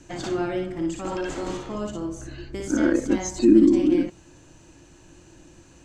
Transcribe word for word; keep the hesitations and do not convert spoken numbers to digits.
That you are in control of all portals. This next test could take it.